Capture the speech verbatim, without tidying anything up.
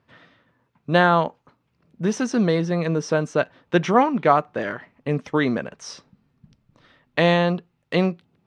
Now, this is amazing in the sense that the drone got there in three minutes. And in